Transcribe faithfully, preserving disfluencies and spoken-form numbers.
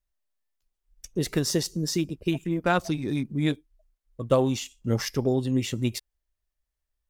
Is consistency the key for you, Gav? You, you, you have always you know, struggled in recent weeks.